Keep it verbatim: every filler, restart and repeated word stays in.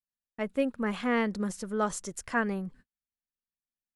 I think my hand must have lost its cunning.